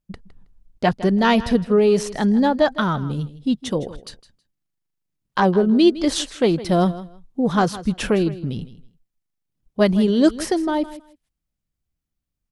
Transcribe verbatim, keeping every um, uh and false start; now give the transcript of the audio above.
that the knight had raised another army, he thought. I will meet this traitor who has betrayed me. When he looks in my